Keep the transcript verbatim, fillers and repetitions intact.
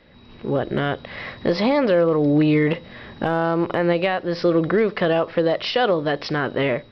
whatnot. His hands are a little weird, um, and they got this little groove cut out for that shuttle that's not there.